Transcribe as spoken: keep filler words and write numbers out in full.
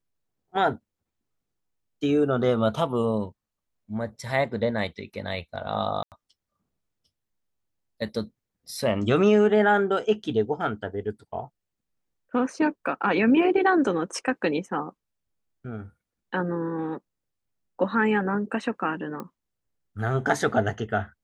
まあ、っていうので、まあ多分、めっちゃ早く出ないといけないから、えっと、そうやん、読売ランド駅でご飯食べるとか。そうしよっか。あ、読売ランドの近くにさ、うん。あのーご飯屋何か所かあるな。何箇所かだけか。